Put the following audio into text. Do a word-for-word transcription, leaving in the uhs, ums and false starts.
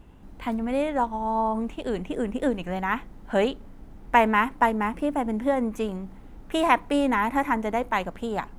แพนยังไม่ได้ลองที่อื่นที่อื่นที่อื่นอีกเลยนะเฮ้ยไปไหมไปไหมพี่ไปเป็นเพื่อนจริงพี่แฮปปี้นะถ้าทันจะได้ไปกับพี่อะ